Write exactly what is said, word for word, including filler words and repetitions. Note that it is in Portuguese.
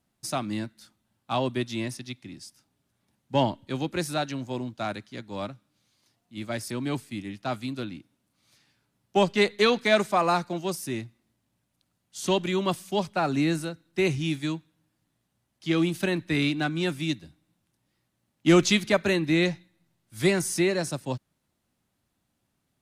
pensamento, a obediência de Cristo. Bom, eu vou precisar de um voluntário aqui agora, e vai ser o meu filho, ele está vindo ali. Porque eu quero falar com você sobre uma fortaleza terrível que eu enfrentei na minha vida. E eu tive que aprender a vencer essa fortaleza.